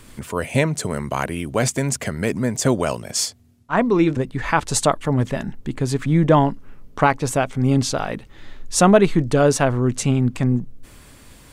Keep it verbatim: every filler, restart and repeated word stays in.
for him to embody Weston's commitment to wellness. I believe that you have to start from within, because if you don't practice that from the inside, somebody who does have a routine can